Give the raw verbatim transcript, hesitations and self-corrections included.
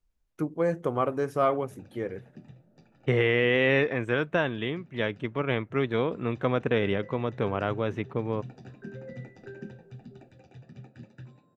Tú puedes tomar de esa agua si quieres. ¿Qué? ¿En serio tan limpia? Aquí, por ejemplo, yo nunca me atrevería como a tomar agua así como